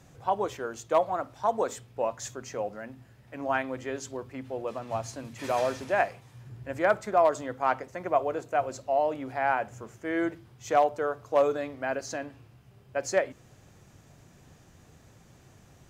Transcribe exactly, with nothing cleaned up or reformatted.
publishers don't want to publish books for children in languages where people live on less than two dollars a day. And if you have two dollars in your pocket, think about what if that was all you had for food, shelter, clothing, medicine. That's it.